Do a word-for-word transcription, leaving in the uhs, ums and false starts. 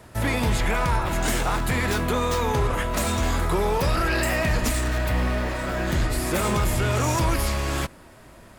Fingi grav atât de dur cu urlet să mă săruți.